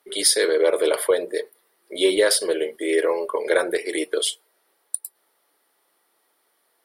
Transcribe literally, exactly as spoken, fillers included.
quise beber de la fuente, y ellas me lo impidieron con grandes gritos.